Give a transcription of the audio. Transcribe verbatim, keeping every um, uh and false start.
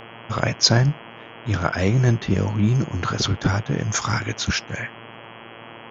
bereit sein, ihre eigenen Theorien und Resultate in Frage zu stellen.